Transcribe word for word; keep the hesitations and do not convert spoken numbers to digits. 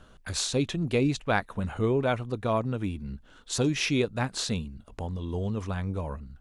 As Satan gazed back when hurled out of the Garden of Eden, so she at that scene upon the lawn of Llangorren.